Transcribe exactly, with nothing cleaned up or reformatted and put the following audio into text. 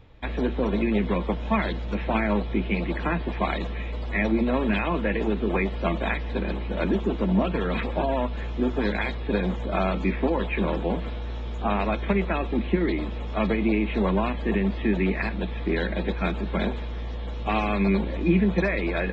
After the Soviet Union broke apart, the files became declassified. And we know now that it was a waste dump accident. Uh, this was the mother of all nuclear accidents uh, before Chernobyl. Uh, about twenty thousand curies of radiation were lofted into the atmosphere as a consequence. Um, even today, uh,